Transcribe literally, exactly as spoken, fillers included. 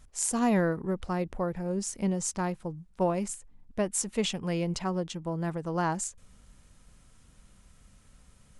"Sire," replied Porthos in a stifled voice, but sufficiently intelligible nevertheless,